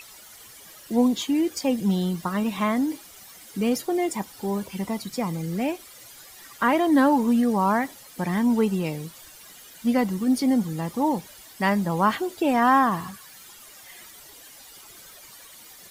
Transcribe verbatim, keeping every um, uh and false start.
Won't you take me by the hand? 내 손을 잡고 데려다 주지 않을래? I don't know who you are, but I'm with you. 네가 누군지는 몰라도 난 너와 함께야.